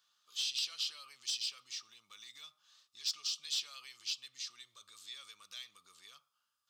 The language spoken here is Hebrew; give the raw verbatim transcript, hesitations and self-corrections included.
שישה שערים ושישה בישולים בליגה, יש לו שני שערים ושני בישולים בגביע, והם עדיין בגביע.